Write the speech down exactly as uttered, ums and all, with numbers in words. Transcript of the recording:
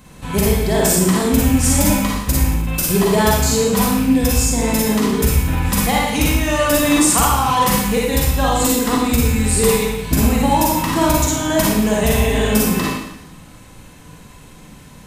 It doesn't come easy. You got to understand that healing is hard if it doesn't come easy. And we've all got to lend a hand.